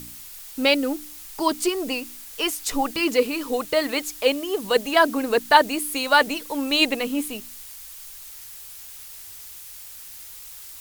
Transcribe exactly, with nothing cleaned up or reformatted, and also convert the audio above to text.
ਮੈਨੂੰ ਕੋਚੀਨ ਦੇ ਇਸ ਛੋਟੇ ਜਿਹੇ ਹੋਟਲ ਵਿੱਚ ਇੰਨੀ ਵਧੀਆ ਗੁਣਵੱਤਾ ਦੀ ਸੇਵਾ ਦੀ ਉਮੀਦ ਨਹੀਂ ਸੀ!